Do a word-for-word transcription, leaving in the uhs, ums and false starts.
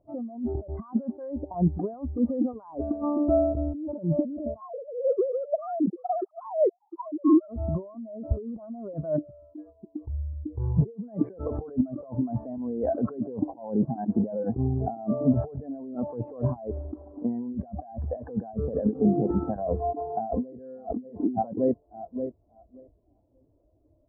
fishermen, photographers, and thrill seekers alike. See some beautiful gourmet food on the river. Dave and I trip afforded myself and my family a great deal of quality time together. Um, before dinner, we went for a short hike, and when we got back, the Echo guide said everything taken care of. Uh, later, late, uh, late, uh, late.